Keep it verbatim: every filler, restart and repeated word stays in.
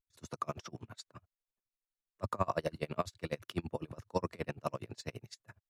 vahvistustakaan suunnastaan. Takaa-ajajien askeleet kimpoilivat korkeiden talojen seinistä.